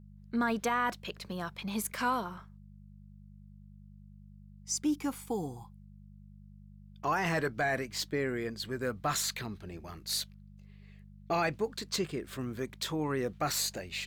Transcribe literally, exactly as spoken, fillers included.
My dad picked me up in his car. Speaker four. I had a bad experience with a bus company once. I booked a ticket from Victoria bus station